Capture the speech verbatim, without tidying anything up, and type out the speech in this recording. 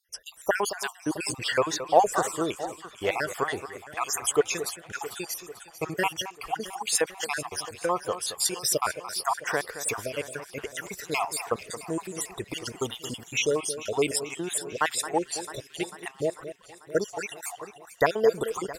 Thousands of shows, all for free. Yeah, free. Subscriptions, movies, imagine twenty-four seven channels of Narcos, C S I, Star Trek, Survivor, and everything else from movies to binge-worthy T V shows, the latest news, live sports, and more. Download the free